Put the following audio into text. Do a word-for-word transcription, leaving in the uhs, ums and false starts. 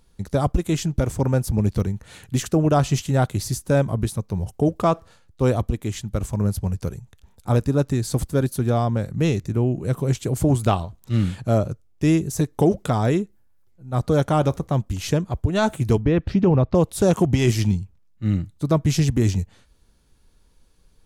Ten Application Performance Monitoring. Když k tomu dáš ještě nějaký systém, abys na to mohl koukat, to je Application Performance Monitoring. Ale tyhle ty softwary, co děláme my, ty jdou jako ještě o fous dál. Hmm. Ty se koukají na to, jaká data tam píšem a po nějaký době přijdou na to, co je jako běžný. Hmm. Co tam píšeš běžně.